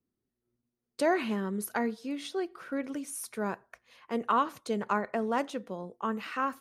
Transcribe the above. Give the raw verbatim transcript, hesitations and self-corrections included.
Dirhams are usually crudely struck and often are illegible on half